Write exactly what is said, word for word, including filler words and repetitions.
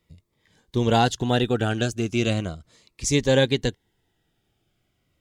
तुम राजकुमारी को ढांढस देती रहना, किसी तरह की तक